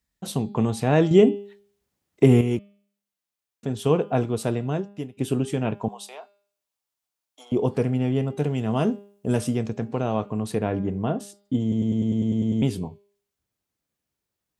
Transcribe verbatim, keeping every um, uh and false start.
razón conoce a alguien, eh, defensor, algo sale mal, tiene que solucionar como sea, y o termine bien o termina mal, en la siguiente temporada va a conocer a alguien más y mismo.